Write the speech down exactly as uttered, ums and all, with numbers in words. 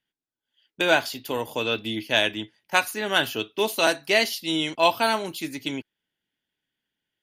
ببخشید تو رو خدا دیر کردیم. تقصیر من شد. دو ساعت گشتیم. آخرم اون چیزی که می